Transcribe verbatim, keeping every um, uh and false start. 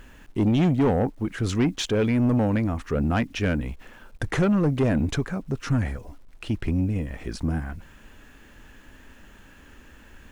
In New York, which was reached early in the morning after a night journey, the colonel again took up the trail, keeping near his man.